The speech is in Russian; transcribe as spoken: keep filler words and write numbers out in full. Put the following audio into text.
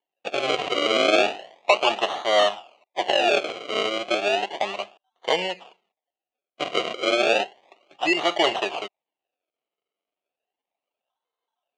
Потомков Александра. Конец. Фильм закончился.